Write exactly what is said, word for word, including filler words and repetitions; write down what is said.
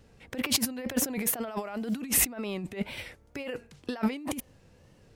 perché ci sono delle persone che stanno lavorando durissimamente per la venti